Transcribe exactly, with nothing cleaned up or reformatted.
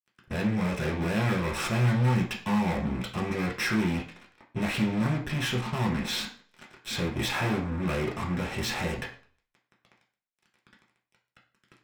Then were they ware of a fair knight armed under a tree, lacking no piece of harness, so his helm lay under his head.